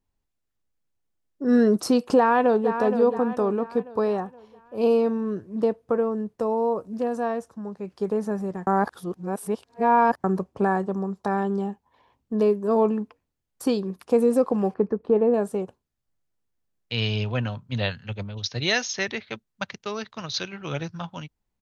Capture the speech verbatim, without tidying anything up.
Mm, sí, claro, yo te ayudo con todo lo que pueda. Em, de pronto, ya sabes como que quieres hacer acá, cuando playa, montaña, de gol. Sí, ¿qué es eso como que tú quieres hacer? Eh, bueno, mira, lo que me gustaría hacer es que más que todo es conocer los lugares más bonitos